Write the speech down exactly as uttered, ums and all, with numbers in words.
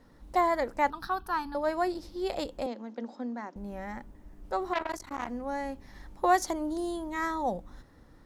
แกแต่แกต้องเข้าใจนะเว้ยว่าที่ไอเอกมันเป็นคนแบบเนี้ยก็เพราะว่าฉันเว้ยเพราะว่าฉันงี่เง่า